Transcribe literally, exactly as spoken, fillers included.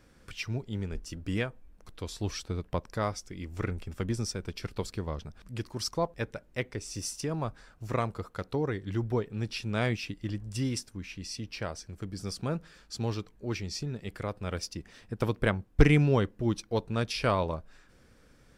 Почему именно тебе, кто слушает этот подкаст, и в рынке инфобизнеса это чертовски важно? GitKurs Club — это экосистема, в рамках которой любой начинающий или действующий сейчас инфобизнесмен сможет очень сильно и кратно расти. Это вот прям прямой путь от начала